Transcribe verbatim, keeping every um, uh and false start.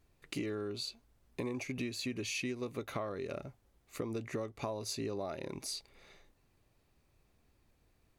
gears and introduce you to Sheila Vicaria from the Drug Policy Alliance.